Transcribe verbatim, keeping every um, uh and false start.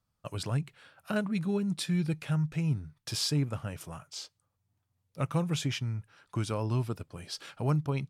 that was like, and we go into the campaign to save the High Flats. Our conversation goes all over the place. At one point,